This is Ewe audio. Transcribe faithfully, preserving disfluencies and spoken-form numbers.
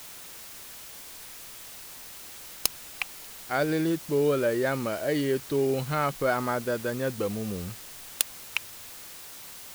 Alilikpowo le yame eye towo hã ƒe amadede nye gbemumu.